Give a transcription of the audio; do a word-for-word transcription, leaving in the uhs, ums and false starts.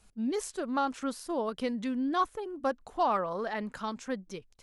Mister Montresor can do nothing but quarrel and contradict.